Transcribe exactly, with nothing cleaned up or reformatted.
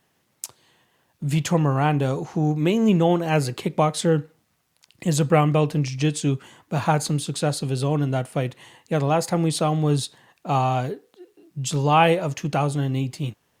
Vitor Miranda, who mainly known as a kickboxer, is a brown belt in jiu-jitsu, but had some success of his own in that fight. Yeah, the last time we saw him was uh, July of two thousand eighteen.